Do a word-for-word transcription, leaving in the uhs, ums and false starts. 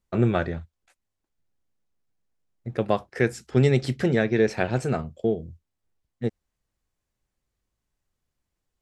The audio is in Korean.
맞는 말이야. 그러니까 막 그 본인의 깊은 이야기를 잘 하진 않고